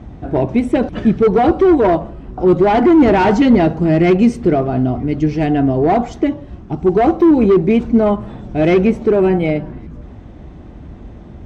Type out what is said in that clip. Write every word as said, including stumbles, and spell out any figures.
popisa i pogotovo odlaganje rađanja koje je registrovano među ženama uopšte, a pogotovo je bitno registrovanje